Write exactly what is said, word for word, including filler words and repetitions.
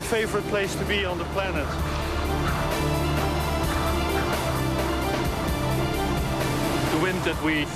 Favorite place to be on the planet? The wind that we